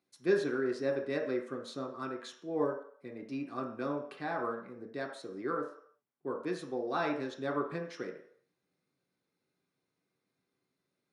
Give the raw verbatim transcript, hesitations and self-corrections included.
visitor is evidently from some unexplored and indeed unknown cavern in the depths of the earth where visible light has never penetrated.